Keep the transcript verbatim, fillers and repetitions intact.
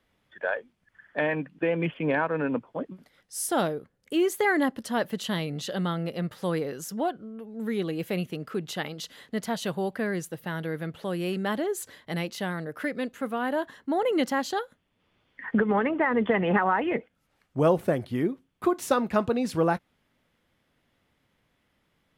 today, and they're missing out on an appointment. So, is there an appetite for change among employers? What really, if anything, could change? Natasha Hawker is the founder of Employee Matters, an H R and recruitment provider. Morning, Natasha. Good morning, Dan and Jenny. How are you? Well, thank you. Could some companies relax